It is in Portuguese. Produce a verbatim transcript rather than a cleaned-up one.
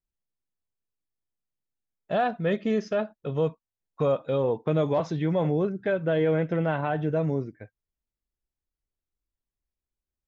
É, meio que isso, é. Eu vou. co- Eu, quando eu gosto de uma música, daí eu entro na rádio da música.